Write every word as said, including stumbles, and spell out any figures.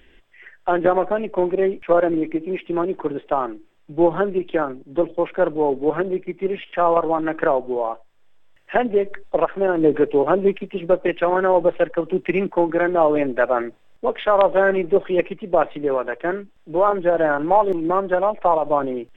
ئەنجامەکانی کۆنگرەی چوارەم یەکێتی نیشتیمانی کوردستان بۆ هەندێکیان دڵخۆشکەر بووە و بۆ هەندێکی تریش چاوەڕوان نەکراو بووە. هەندێک ڕەخنەیان لێگرتووە، هەندێکی تش بە پێچەوانەوە بە سەرکەوتووترین کۆنگرە ناوێن دەبن. وەک شارەزایانی دۆخی یەکێتی باسی لێوە دەکەن. بۆ ئەم جاریان ماڵی مام جەلال تاڵەبانی